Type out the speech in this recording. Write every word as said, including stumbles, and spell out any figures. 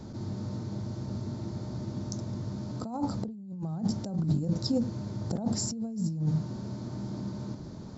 Как принимать таблетки траксивозин?